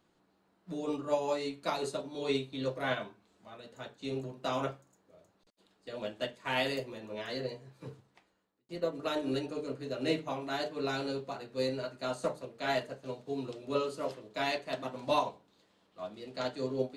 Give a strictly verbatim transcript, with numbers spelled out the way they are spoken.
buôn rồi cao sập mùi kg mà lại thật chiên buôn tàu nè chẳng mình tách khai đi mình mà ngái này chứ đâu lanh mình có cần phải là nếp phong đáy thôi lao nơi bạn quên là cao sọc sòng cay thật lòng phun lồng vơ sọc sòng cay khai bắt đầm bong rồi miếng cá chua ruộng